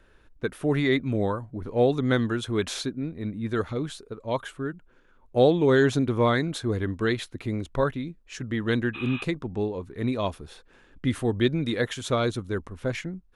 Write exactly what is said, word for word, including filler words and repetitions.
that forty-eight more, with all the members who had sitten in either house at Oxford, all lawyers and divines who had embraced the king's party, should be rendered incapable of any office, be forbidden the exercise of their profession,